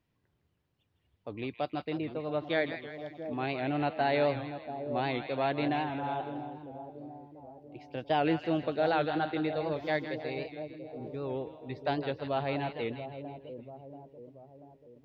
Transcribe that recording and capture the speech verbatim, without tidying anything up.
Paglipat natin dito ka backyard, may ano na tayo, may kabady na, na extra challenge yung pag-alaga natin dito ka backyard kasi medyo distansya sa bahay natin.